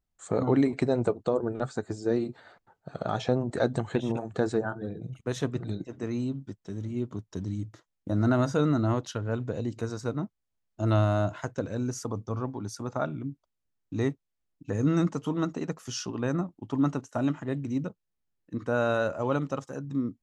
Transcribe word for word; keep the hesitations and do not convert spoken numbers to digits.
مم. فقول لي كده انت بتطور من نفسك ازاي آه، عشان تقدم خدمة باشا، ممتازة يعني يا باشا لل... بالتدريب بالتدريب والتدريب. يعني انا مثلا انا هو شغال بقالي كذا سنه. انا حتى الان لسه بتدرب ولسه بتعلم. ليه؟ لان انت طول ما انت ايدك في الشغلانه وطول ما انت بتتعلم حاجات جديده، انت اولا بتعرف تقدم